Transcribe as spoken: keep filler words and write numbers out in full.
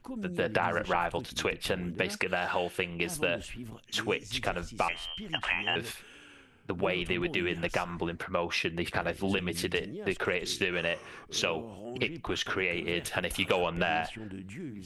the, the direct rival to Twitch, and basically their whole thing is that Twitch kind of of the way they were doing the gambling promotion. They kind of limited it, the creators doing it, so it was created, and if you go on there,